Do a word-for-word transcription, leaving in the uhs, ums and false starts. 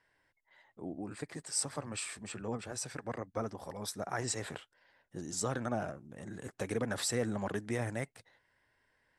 و- والفكره السفر مش مش اللي هو مش عايز اسافر بره البلد وخلاص، لا عايز اسافر. الظاهر ان انا التجربه النفسيه اللي مريت بيها هناك